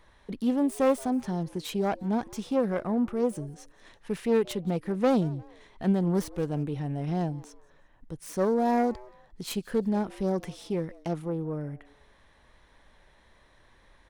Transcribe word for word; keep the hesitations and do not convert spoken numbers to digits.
would even say sometimes that she ought not to hear her own praises, for fear it should make her vain, and then whisper them behind their hands, but so loud that she could not fail to hear every word.